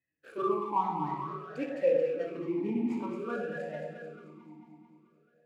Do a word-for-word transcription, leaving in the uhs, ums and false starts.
Through Conway dictated that the beginnings of furniture